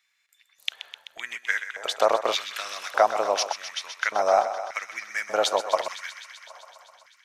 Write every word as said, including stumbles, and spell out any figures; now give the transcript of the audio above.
Winnipeg està representada a la Cambra dels Comuns del Canadà per vuit membres del Parlament.